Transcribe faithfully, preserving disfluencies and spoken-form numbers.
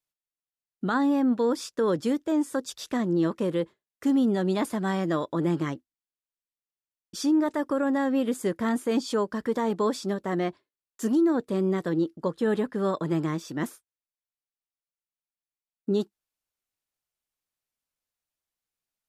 まん延防止等重点措置期間における区民の皆様へのお願い。新型コロナウイルス感染症拡大防止のため、次の点などにご協力をお願いします。に